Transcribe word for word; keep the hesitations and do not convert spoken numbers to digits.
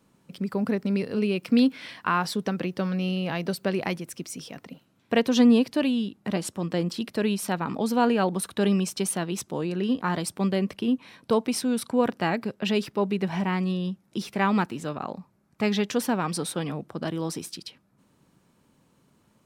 takými konkrétnymi liekmi a sú tam prítomní aj dospelí, aj detskí psychiatri. Pretože niektorí respondenti, ktorí sa vám ozvali alebo s ktorými ste sa vy spojili a respondentky, to opisujú skôr tak, že ich pobyt v hraní ich traumatizoval. Takže čo sa vám so Soňou podarilo zistiť?